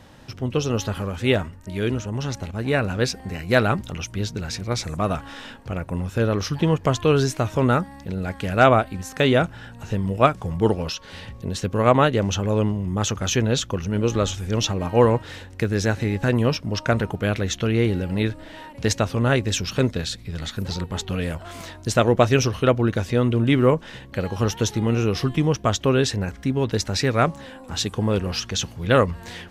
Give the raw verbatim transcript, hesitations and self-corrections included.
Puntos de nuestra geografía, y hoy nos vamos hasta el Valle Alavés de Ayala, a los pies de la Sierra Salvada, para conocer a los últimos pastores de esta zona en la que Araba y Vizcaya hacen muga con Burgos. En este programa ya hemos hablado en más ocasiones con los miembros de la asociación Salvagoro, que desde hace diez años buscan recuperar la historia y el devenir de esta zona y de sus gentes, y de las gentes del pastoreo. De esta agrupación surgió la publicación de un libro que recoge los testimonios de los últimos pastores en activo de esta sierra, así como de los que se jubilaron.